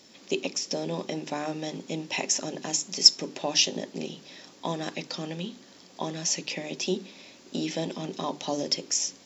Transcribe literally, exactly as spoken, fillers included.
The external environment impacts on us disproportionately, on our economy, on our security, even on our politics.